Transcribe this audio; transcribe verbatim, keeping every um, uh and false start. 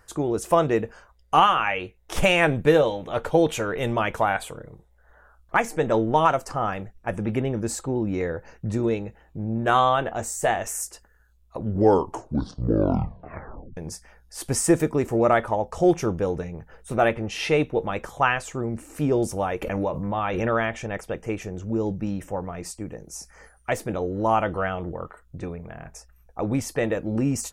school is funded, I can build a culture in my classroom. I spend a lot of time at the beginning of the school year doing non-assessed work with my friends, specifically for what I call culture building, so that I can shape what my classroom feels like and what my interaction expectations will be for my students. I spend a lot of groundwork doing that. Uh, we spend at least